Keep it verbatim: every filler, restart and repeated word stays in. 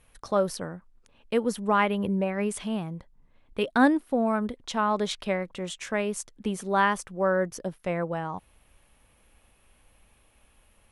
closer. It was writing in Mary's hand. The unformed, childish characters traced these last words of farewell.